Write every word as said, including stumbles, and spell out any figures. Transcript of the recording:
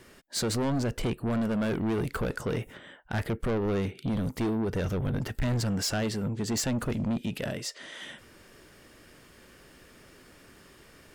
So as long as I take one of them out really quickly, I could probably, you know, deal with the other one. It depends on the size of them, because they sound quite meaty guys.